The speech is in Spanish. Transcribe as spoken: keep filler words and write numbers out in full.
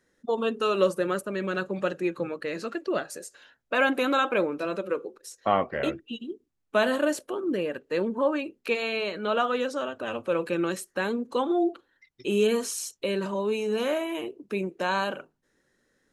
momento los demás también van a compartir como que eso que tú haces. Pero entiendo la pregunta, no te preocupes. Ah, ok, ok. Y para responderte, un hobby que no lo hago yo sola, claro, pero que no es tan común, y es el hobby de pintar